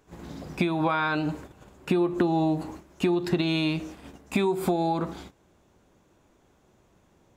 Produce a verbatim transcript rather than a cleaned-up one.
Q one, Q two, Q three, Q four,